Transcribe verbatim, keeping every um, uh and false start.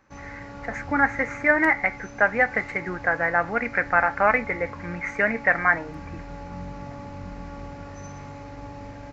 Ciascuna sessione è tuttavia preceduta dai lavori preparatori delle commissioni permanenti.